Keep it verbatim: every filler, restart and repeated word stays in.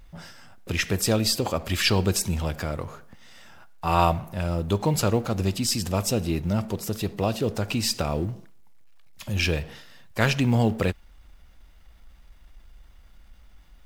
pri špecialistoch a pri všeobecných lekároch. A do konca roka dvetisícdvadsaťjeden v podstate platil taký stav, že každý mohol pre